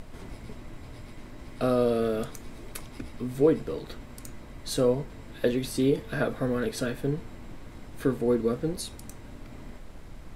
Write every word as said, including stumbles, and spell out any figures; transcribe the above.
uh, void build. So as you can see, I have harmonic siphon for void weapons.